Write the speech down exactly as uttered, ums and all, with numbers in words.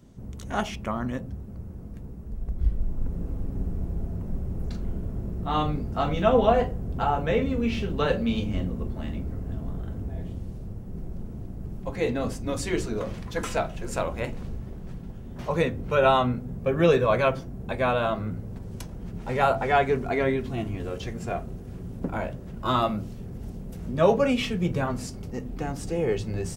Gosh darn it. Um, um, you know what? Uh, maybe we should let me handle the planning from now on. Okay, no, no, seriously though. Check this out. Check this out, okay? Okay, but um, but really though, I got, I got um, I got, I got a good, I got a good plan here though. Check this out. All right. Um, nobody should be down downstairs in this